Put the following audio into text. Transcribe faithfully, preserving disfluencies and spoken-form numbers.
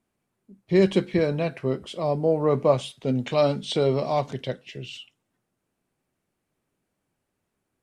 Peer-to-peer networks are more robust than client-server architectures.